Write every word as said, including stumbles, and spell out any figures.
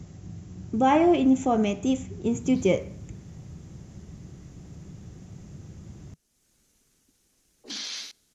Bioinformatics Institute.